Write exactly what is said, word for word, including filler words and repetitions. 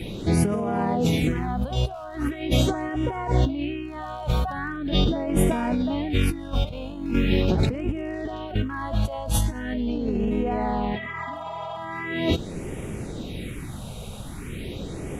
So I slammed the doors, they slammed at me. I found a place I meant to be. I figured out my destiny. Yeah.